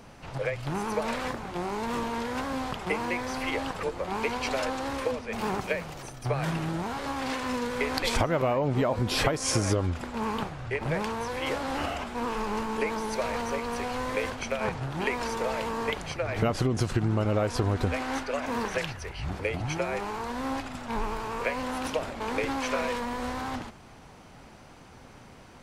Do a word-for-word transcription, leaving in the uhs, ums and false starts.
Rechts zwei. In links vier. Gruppe. Nicht schneiden. Vorsicht. Rechts zwei. In ich habe aber irgendwie auch einen Scheiß zusammen. In rechts vier. Links zweiundsechzig. Nicht schneiden. Links drei. Nicht schneiden. Ich bin absolut unzufrieden mit meiner Leistung heute. Rechts dreiundsechzig. Nicht schneiden. Rechts zwei. Nicht schneiden.